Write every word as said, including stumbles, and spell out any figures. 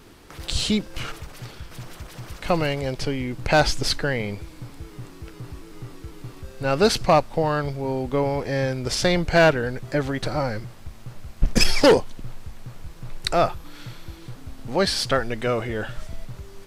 keep coming until you pass the screen. Now this popcorn will go in the same pattern every time. Ah, voice is starting to go here.